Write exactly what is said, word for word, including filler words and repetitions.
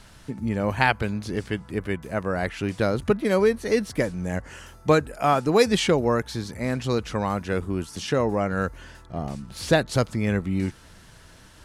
you know, happens if it if it ever actually does. But, you know, it's it's getting there. But uh, the way the show works is Angela Charanja, who is the showrunner, um, sets up the interview.